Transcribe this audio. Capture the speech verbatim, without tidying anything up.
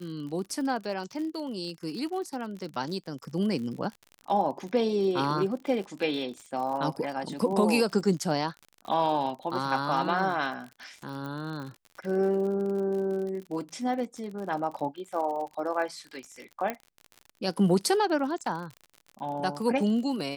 음 모츠나베랑 텐동이 그 일본 사람들 많이 있던 그 동네에 있는 거야? 어 구베이 아. 우리 호텔이 구베이에 있어. 아, 그래 가지고 거, 거기가 그 근처야? 어 거기서 갔고 아. 아마 아. 그 모츠나베 집은 아마 거기서 걸어갈 수도 있을걸? 야 그럼 모츠나베로 하자. 어 나 그거 그래? 궁금해.